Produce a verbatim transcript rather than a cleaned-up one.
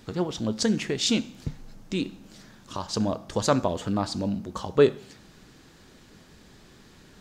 可调补成的正确性 D 好，什么妥善保存啦、啊，什么母拷贝。